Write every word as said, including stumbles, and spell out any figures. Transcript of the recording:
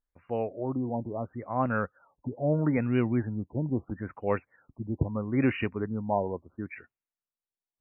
fall, or do you want to actually honor the only and real reason you came to the Futures course, to become a leadership with a new model of the future?